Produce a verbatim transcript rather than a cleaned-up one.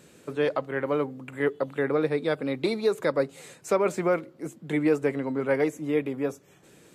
जो upgradable upgradable है कि आप इन्हें डीवीएस का भाई सबरसीवर डीवीएस देखने को मिल रहा है गाइस। ये डीवीएस